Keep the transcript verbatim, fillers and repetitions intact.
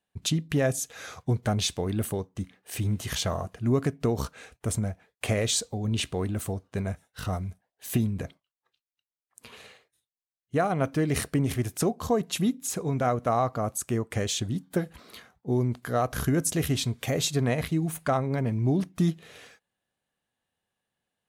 G P S und dann Spoilerfoto finde ich schade. Schaut doch, dass man Caches ohne Spoilerfotos kann finden. Ja, natürlich bin ich wieder zurückgekommen in die Schweiz und auch da geht das Geocachen weiter. Und gerade kürzlich ist ein Cache in der Nähe aufgegangen, ein Multi.